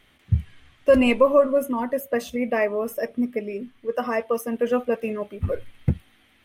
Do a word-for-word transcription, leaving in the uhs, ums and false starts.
The neighborhood was not especially diverse ethnically, with a high percentage of Latino people.